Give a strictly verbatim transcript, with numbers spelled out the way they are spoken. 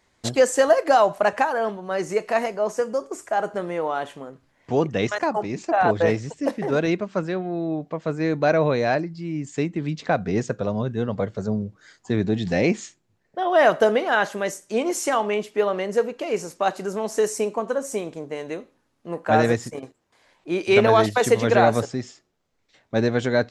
Acho que ia ser legal pra caramba, mas ia carregar o servidor dos caras também, eu acho, mano. Pô, dez Mais cabeças, pô. complicado, Já é. existe servidor aí pra fazer o para fazer Battle Royale de cento e vinte cabeças, pelo amor de Deus, não pode fazer um servidor de dez. Não, é, eu também acho, mas inicialmente, pelo menos, eu vi que é isso. As partidas vão ser cinco contra cinco, entendeu? No Mas caso, daí vai ser. assim. E Tá, ele eu mas acho aí, que vai ser tipo, de vai jogar graça. vocês. Mas daí vai jogar